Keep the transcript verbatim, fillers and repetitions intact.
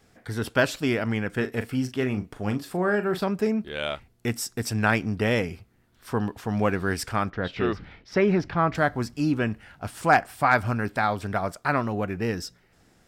Because especially, I mean, if it, if he's getting points for it or something, yeah, it's it's a night and day from from whatever his contract is. Say his contract was even a flat five hundred thousand dollars. I don't know what it is.